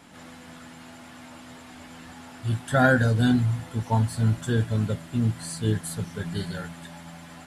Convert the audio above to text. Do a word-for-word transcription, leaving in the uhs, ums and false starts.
He tried again to concentrate on the pink shades of the desert.